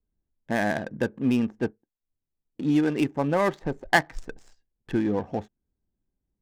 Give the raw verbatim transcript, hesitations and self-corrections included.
Uh, that means that even if a nurse has access to your hospital,